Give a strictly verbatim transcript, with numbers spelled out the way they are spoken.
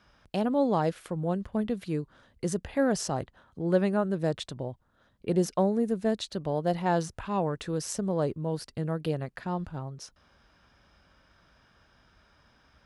Animal life, from one point of view, is a parasite living on the vegetable. It is only the vegetable that has power to assimilate most inorganic compounds.